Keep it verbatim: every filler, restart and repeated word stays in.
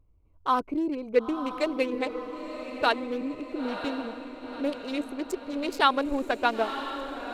ਆਖਰੀ ਰੇਲਗੱਡੀ ਨਿਕਲ ਗਈ ਹੈ। ਕੱਲ੍ਹ ਮੇਰੀ ਇੱਕ ਮੀਟਿੰਗ ਹੈ, ਮੈਂ ਇਸ ਵਿੱਚ ਕਿਵੇਂ ਸ਼ਾਮਲ ਹੋ ਸਕਾਂਗਾ?